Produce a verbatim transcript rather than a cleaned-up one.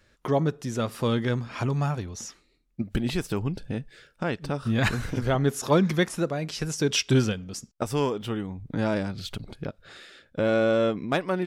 Gromit dieser Folge. Hallo Marius. Bin ich jetzt der Hund? Hä? Hi, Tag. Ja, wir haben jetzt Rollen gewechselt, aber eigentlich hättest du jetzt still sein müssen. Ach so, Entschuldigung. Ja, ja, das stimmt, ja. Äh, meint man